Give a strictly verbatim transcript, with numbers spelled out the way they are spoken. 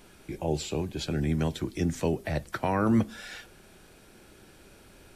Also, just send an email to info at carm